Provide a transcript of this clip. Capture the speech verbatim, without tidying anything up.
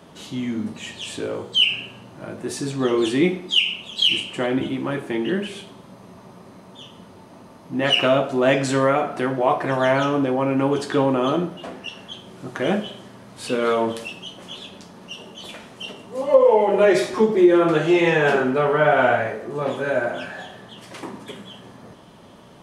huge. So uh, this is Rosie. She's trying to eat my fingers. Neck up, legs are up, they're walking around, they want to know what's going on. Okay, so, oh, nice poopy on the hand, all right, love that.